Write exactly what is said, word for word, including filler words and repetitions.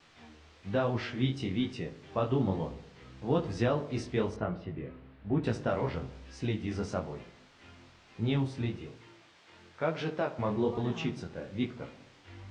Да уж, Витя, Витя, подумал он, вот взял и спел сам себе. Будь осторожен, следи за собой. Не уследил. Как же так могло получиться-то, Виктор?